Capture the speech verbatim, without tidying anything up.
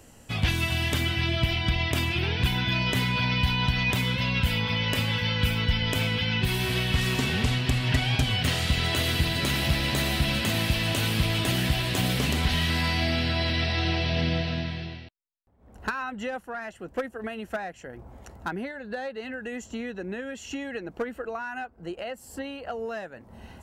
Hi, I'm Jeff Rash with Priefert Manufacturing. I'm here today to introduce to you the newest chute in the Priefert lineup, the S C eleven.